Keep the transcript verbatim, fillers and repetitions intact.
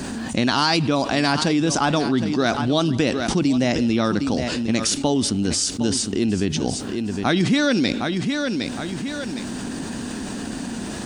And I don't, and I tell you this, I don't regret one bit putting that in the article and exposing this this individual. Are you hearing me? Are you hearing me? Are you hearing me?